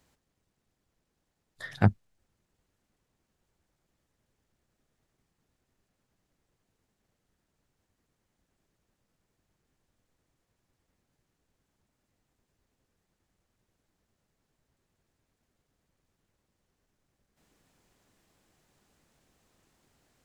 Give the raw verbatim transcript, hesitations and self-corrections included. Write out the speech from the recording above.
อ่ะ